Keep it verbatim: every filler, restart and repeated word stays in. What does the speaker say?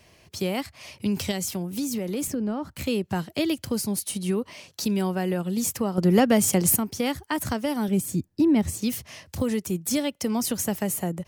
Pierre, une création visuelle et sonore créée par Electroson Studio qui met en valeur l'histoire de l'abbatiale Saint-Pierre à travers un récit immersif projeté directement sur sa façade.